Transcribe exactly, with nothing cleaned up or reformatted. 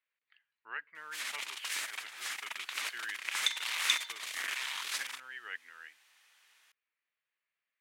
Regnery Publishing has existed as a series of entities associated with Regnery Regnery.